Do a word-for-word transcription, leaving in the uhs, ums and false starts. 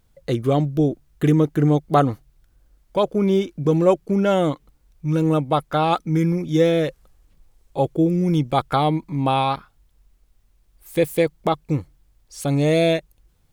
Eijuampo krimek-krimek panu kokuni gbemlau kuna ngleng baka menu ye oko nguni baka ma fefek paku senge